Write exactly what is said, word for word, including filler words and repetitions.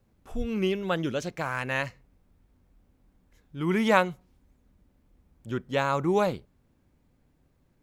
พรุ่งนี้มันหยุดราชการนะรู้หรือยังหยุดยาวด้วย